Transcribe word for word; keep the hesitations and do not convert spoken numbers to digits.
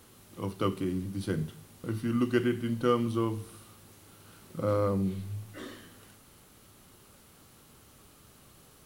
of Tauke descent. If you look at it in terms of um,